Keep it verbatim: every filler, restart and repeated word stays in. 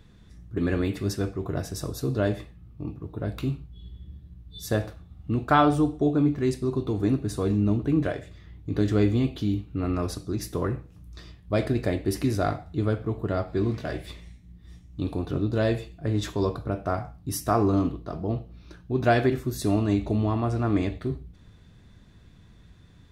Primeiramente, você vai procurar acessar o seu Drive. Vamos procurar aqui, certo? No caso, o Poco M três, pelo que eu tô vendo, pessoal, ele não tem Drive. Então, a gente vai vir aqui na nossa Play Store, vai clicar em pesquisar e vai procurar pelo Drive. Encontrando o Drive, a gente coloca para estar instalando, tá bom? O Drive, ele funciona aí como um armazenamento